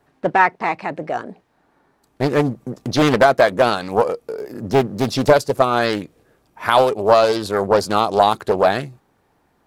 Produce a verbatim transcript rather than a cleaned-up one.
the backpack had the gun. And, and Jean, about that gun, what, did, did she testify how it was or was not locked away?